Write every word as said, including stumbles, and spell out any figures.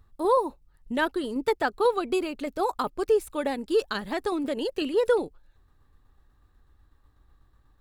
ఓ! నాకు ఇంత తక్కువ వడ్డీ రేట్లతో అప్పు తీసుకోడానికి అర్హత ఉందని తెలియదు.